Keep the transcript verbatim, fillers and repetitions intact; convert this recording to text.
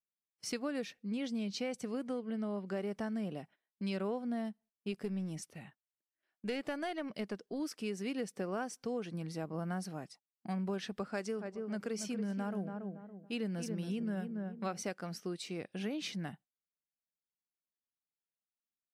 Всего лишь нижняя часть выдолбленного в горе тоннеля, неровная и каменистая. Да и тоннелем этот узкий извилистый лаз тоже нельзя было назвать. Он больше походил на крысиную, на крысиную нору, нору или на или змеиную, на змеиную. Во всяком случае, женщина